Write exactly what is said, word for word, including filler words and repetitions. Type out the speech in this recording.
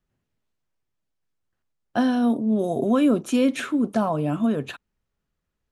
呃，我我有接触到，然后有尝